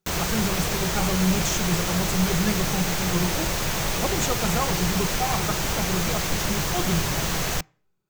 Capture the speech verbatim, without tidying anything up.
napędzony z tego kabel nie trzyby za pomocą jednego konkretnego ruchu. Potem się okazało, że długotrwała praktyka wyrobiła sztuczny odruch